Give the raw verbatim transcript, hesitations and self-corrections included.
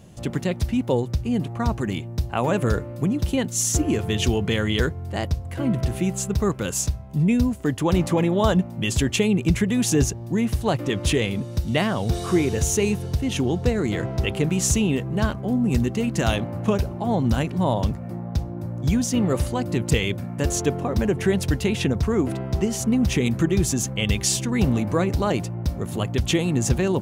to protect people and property. However, when you can't see a visual barrier, that kind of defeats the purpose. New for twenty twenty-one, Mister Chain introduces Reflective Chain. Now, create a safe visual barrier that can be seen not only in the daytime, but all night long. Using reflective tape that's Department of Transportation approved, this new chain produces an extremely bright light. Reflective Chain is available